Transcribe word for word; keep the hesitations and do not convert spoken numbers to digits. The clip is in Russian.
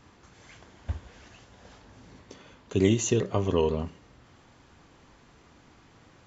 крейсер аврора